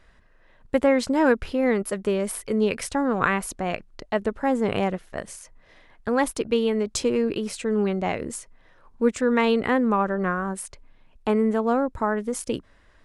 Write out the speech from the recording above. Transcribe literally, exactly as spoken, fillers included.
But there is no appearance of this in the external aspect of the present edifice, unless it be in the two eastern windows, which remain unmodernized, and in the lower part of the steeple.